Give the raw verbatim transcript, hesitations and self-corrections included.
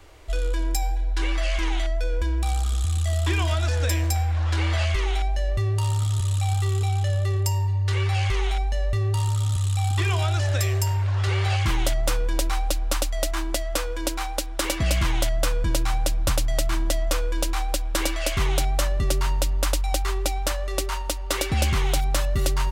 You don't understand. You don't understand.